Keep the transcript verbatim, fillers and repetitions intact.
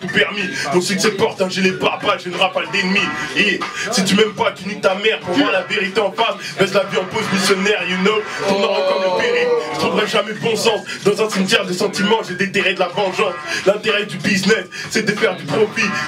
permis, mon succès porte un gilet papa, j'ai une rafale d'ennemis. Et si tu m'aimes pas, tu niques ta mère pour voir la vérité en face. Baisse la vie en pause missionnaire, you know. Ton or comme le périph', je trouverai jamais bon sens. Dans un cimetière de sentiments, j'ai déterré de la vengeance. L'intérêt du business, c'est de faire du profit.